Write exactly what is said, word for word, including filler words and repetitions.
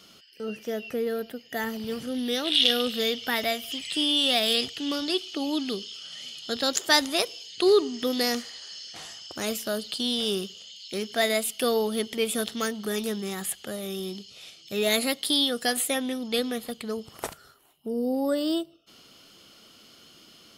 Porque aquele outro carnívoro, meu Deus, ele parece que é ele que manda em tudo. Eu tento fazer tudo, né? Mas só que ele parece que eu represento uma grande ameaça pra ele. Ele acha que eu quero ser amigo dele, mas só que não. Ui.